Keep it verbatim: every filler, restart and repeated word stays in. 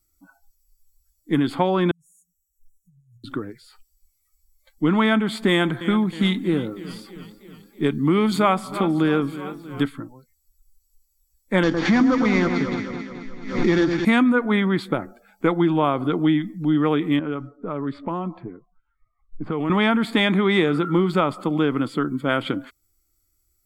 in His holiness, His grace. When we understand who He is, it moves us to live differently. And it's Him that we answer to. It is Him that we respect, that we love, that we, we really uh, uh, respond to. And so when we understand who He is, it moves us to live in a certain fashion.